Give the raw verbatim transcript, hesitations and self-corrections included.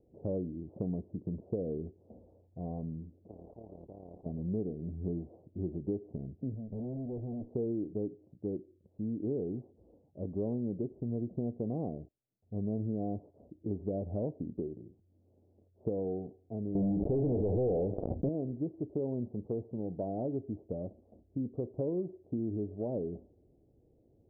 tell you, so much he can say, um, on admitting his his addiction. Mm-hmm. And then he goes on to say that that he is a growing addiction that he can't deny. And then he asks, is that healthy, baby? So, I mean, taken as a whole, and just to throw in some personal biography stuff, he proposed to his wife